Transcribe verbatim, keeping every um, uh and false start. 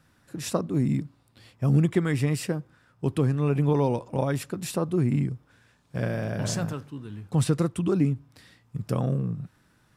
do estado do Rio. É a única emergência otorrinolaringológica do estado do Rio. É, concentra tudo ali. Concentra tudo ali. Então,